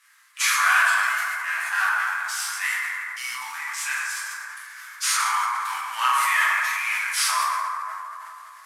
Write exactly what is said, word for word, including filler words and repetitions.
tragedy and happiness, they equally exist. So the one family can even suffer